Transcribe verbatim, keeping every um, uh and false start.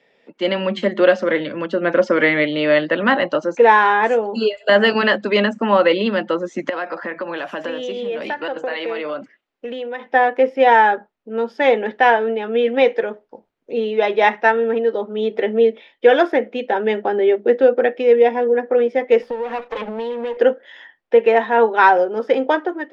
tiene mucha altura, sobre el, muchos metros sobre el nivel del mar, entonces claro. si estás en una, tú vienes como de Lima, entonces sí te va a coger como la falta sí, de oxígeno exacto, y vas a estar ahí moribundo. Lima está que sea, no sé, no está ni a mil metros, y allá está, me imagino, dos mil, tres mil. Yo lo sentí también cuando yo estuve por aquí de viaje a algunas provincias que subes a tres mil metros, te quedas ahogado. No sé, ¿en cuántos metros